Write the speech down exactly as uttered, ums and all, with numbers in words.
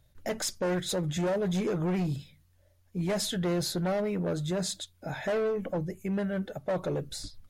Experts of geology agree: yesterday's tsunami was just a herald of the imminent apocalypse.